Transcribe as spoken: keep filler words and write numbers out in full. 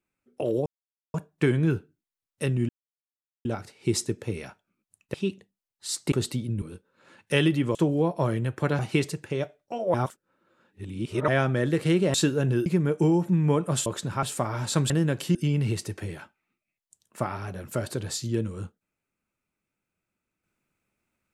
overdynget af nylagt hestepærer. Der er helt stille på stien noget. Alle de store øjne på der hestepærer over. Lige hænder og Malte kan ikke sidde ned, ikke med åben mund og voksen Hars far, som sandede når kigge i en hestepære. Far er den første, der siger noget.